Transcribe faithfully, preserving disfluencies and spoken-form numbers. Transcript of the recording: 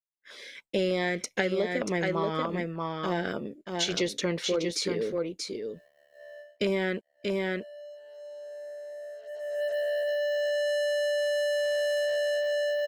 And I look at my I mom. Look at my mom. Um, she just turned forty-two. She just turned forty-two. And and.